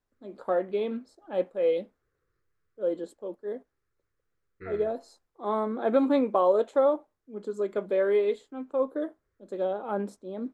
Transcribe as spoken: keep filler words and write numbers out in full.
like card games. I play really just poker, mm. I guess. Um, I've been playing Balatro, which is like a variation of poker. It's like a, on Steam.